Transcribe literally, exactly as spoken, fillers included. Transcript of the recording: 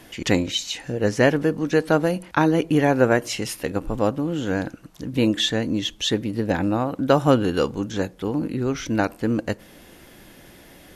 część rezerwy budżetowej, ale i radować się z tego powodu, że większe niż przewidywano dochody do budżetu już na tym etapie.